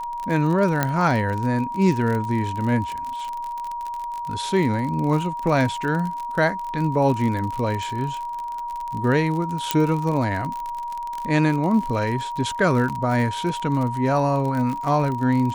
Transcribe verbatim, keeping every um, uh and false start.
and rather higher than either of these dimensions. The ceiling was of plaster, cracked and bulging in places, gray with the soot of the lamp, and in one place discolored by a system of yellow and olive green